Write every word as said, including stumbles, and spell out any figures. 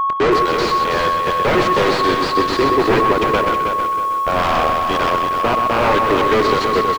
business, and in most cases, it seems to work much better. Uh, you know, not, not only for the business, but